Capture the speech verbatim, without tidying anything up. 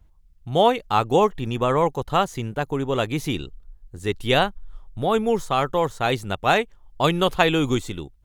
মই আগৰ তিনিবাৰৰ কথা চিন্তা কৰিব লাগিছিল যেতিয়া মই মোৰ ছাৰ্টৰ ছাইজ নাপাই অন্য ঠাইলৈ গৈছিলোঁ।